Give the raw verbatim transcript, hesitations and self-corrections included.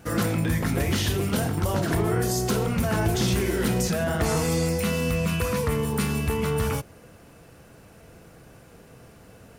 Indignation that my words don't match your town.